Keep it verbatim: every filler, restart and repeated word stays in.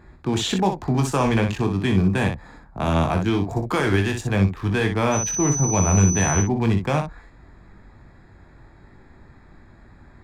또 십억 부부싸움이라는 키워드도 있는데 아, 아주 고가의 외제 차량 두 대가 추돌 사고가 나는데 알고 보니까